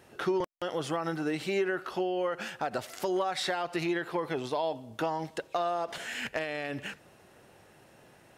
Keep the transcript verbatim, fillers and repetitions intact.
coolant was running to the heater core. I had to flush out the heater core because it was all gunked up. And